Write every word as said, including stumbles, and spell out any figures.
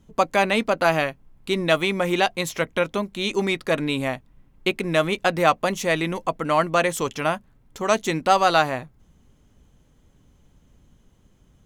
ਪੱਕਾ ਨਹੀਂ ਪਤਾ ਹੈ ਕਿ ਨਵੀਂ ਮਹਿਲਾ ਇੰਸਟ੍ਰਕਟਰ ਤੋਂ ਕੀ ਉਮੀਦ ਕਰਨੀ ਹੈ। ਇੱਕ ਨਵੀਂ ਅਧਿਆਪਨ ਸ਼ੈਲੀ ਨੂੰ ਅਪਣਾਉਣ ਬਾਰੇ ਸੋਚਣਾ ਥੋੜ੍ਹਾ ਚਿੰਤਾ ਵਾਲਾ ਹੈ।